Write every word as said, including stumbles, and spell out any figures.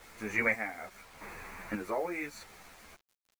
as you may have. And as always,